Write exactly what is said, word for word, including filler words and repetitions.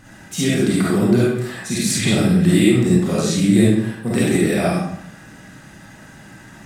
Tiere die Gründe, sich zwischen einem Leben in Brasilien und der D D R